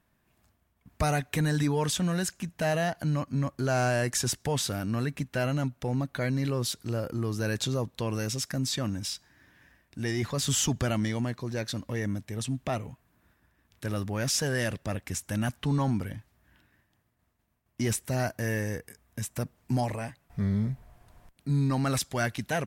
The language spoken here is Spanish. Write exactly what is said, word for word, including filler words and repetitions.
para que en el divorcio no les quitara, no, no, la ex esposa, no le quitaran a Paul McCartney los, la, los derechos de autor de esas canciones, le dijo a su súper amigo Michael Jackson, oye, me tiras un paro, te las voy a ceder para que estén a tu nombre. Y esta, eh, esta morra mm. no me las pueda quitar,